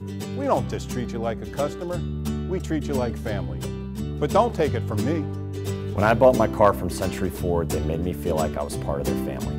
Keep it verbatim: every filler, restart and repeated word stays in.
We don't just treat you like a customer, we treat you like family. But don't take it from me. When I bought my car from Century Ford, they made me feel like I was part of their family.